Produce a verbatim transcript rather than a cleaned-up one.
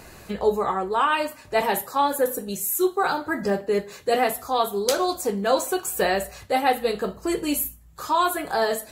over our lives that has caused us to be super unproductive, that has caused little to no success, that has been completely causing us